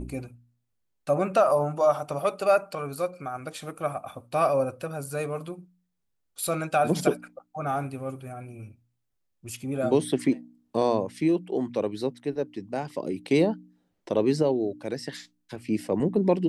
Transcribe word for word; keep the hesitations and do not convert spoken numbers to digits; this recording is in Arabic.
كده. طب انت او بقى، طب احط بقى الترابيزات، ما عندكش فكرة احطها او ارتبها ازاي برضو؟ خصوصا ان انت عارف بص مساحة البلكونة عندي برضو يعني مش كبيرة قوي. بص في اه في اطقم ترابيزات كده بتتباع في ايكيا، ترابيزة وكراسي خفيفة، ممكن برضو